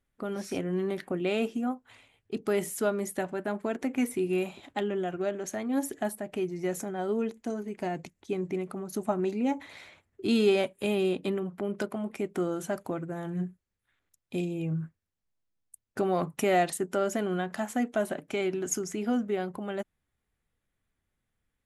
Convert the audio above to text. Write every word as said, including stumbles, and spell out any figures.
conocieron en el colegio y pues su amistad fue tan fuerte que sigue a lo largo de los años hasta que ellos ya son adultos y cada ti- quien tiene como su familia y eh, eh, en un punto como que todos acordan eh, como quedarse todos en una casa y pasa que los- sus hijos vivan como la